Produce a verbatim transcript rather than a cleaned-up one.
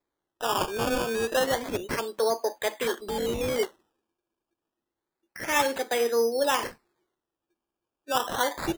แต่แม่นี้ก็ยังเห็นทำตัวปกติดีใครจะไปรู้ล่ะหลอกเขาคิด